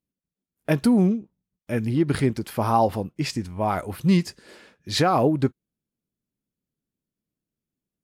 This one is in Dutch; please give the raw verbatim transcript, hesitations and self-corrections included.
En toen, en hier begint het verhaal van is dit waar of niet, zou de